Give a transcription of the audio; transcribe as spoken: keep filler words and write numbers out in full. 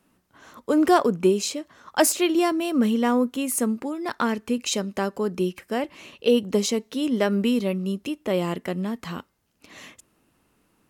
उनका उद्देश्य ऑस्ट्रेलिया में महिलाओं की संपूर्ण आर्थिक क्षमता को देखकर एक दशक की लंबी रणनीति तैयार करना था।